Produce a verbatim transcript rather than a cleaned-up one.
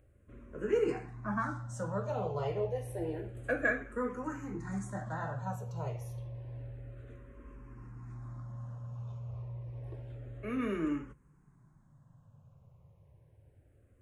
of the video. Uh-huh. So we're going to ladle this in. Okay. Girl, go ahead and taste that batter. How's it taste? Mmm.